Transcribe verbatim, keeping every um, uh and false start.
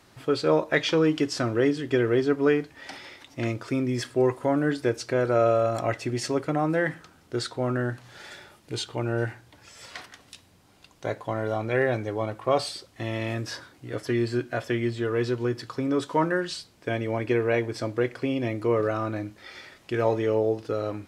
First I'll actually get some razor, get a razor blade and clean these four corners that's got uh, R T V silicone on there. This corner, this corner, that corner down there, and the one across. And you have to use it after you use your razor blade to clean those corners. Then you want to get a rag with some brake clean and go around and get all the old um,